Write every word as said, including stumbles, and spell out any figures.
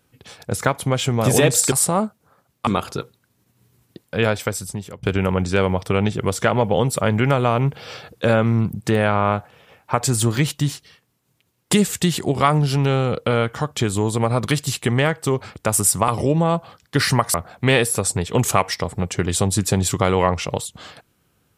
Es gab zum Beispiel mal... Die selbst gemachte. Ja, ich weiß jetzt nicht, ob der Dönermann die selber macht oder nicht, aber es gab mal bei uns einen Dönerladen, ähm, der hatte so richtig giftig orangene äh, Cocktailsoße. Man hat richtig gemerkt, so, das ist Aroma, Geschmackssache. Mehr ist das nicht. Und Farbstoff natürlich, sonst sieht's ja nicht so geil orange aus.